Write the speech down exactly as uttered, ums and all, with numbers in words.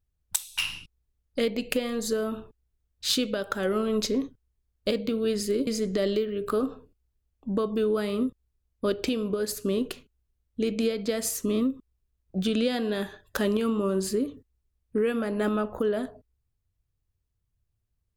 Eddie Kenzo, Sheebah Karungi, Eddie Wizzy, Wizzy Da Lyrical, Bobi Wine, Otim Bosmic, Lydia Jasmine, Juliana Kanyomozi, Rema Namakula,